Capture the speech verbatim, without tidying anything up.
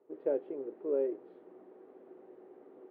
touching the plates.